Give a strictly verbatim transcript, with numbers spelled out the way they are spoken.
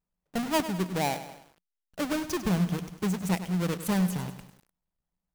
And how does it work? A weighted blanket is exactly what it sounds like.